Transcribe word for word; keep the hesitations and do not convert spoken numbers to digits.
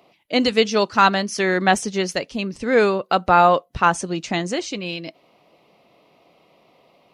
individual comments or messages that came through about possibly transitioning.